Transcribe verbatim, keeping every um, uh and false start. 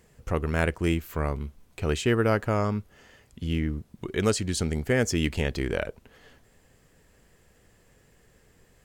programmatically from kelly shaver dot com. You, unless you do something fancy, you can't do that.